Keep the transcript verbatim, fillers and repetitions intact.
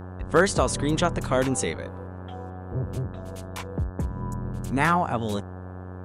First, I'll screenshot the card and save it. Now I will